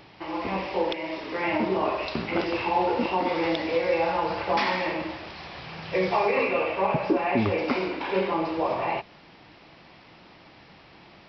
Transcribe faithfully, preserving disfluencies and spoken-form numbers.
I kind of fall down to the ground, like, and just hold it, hold it around the area, and I was crying, and it, I really got a fright, so I actually didn't click on the what